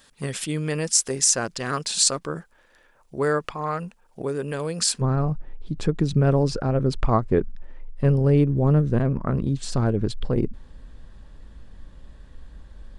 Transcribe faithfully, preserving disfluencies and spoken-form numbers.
In a few minutes they sat down to supper, whereupon, with a knowing smile, he took his medals out of his pocket and laid one of them on each side of his plate.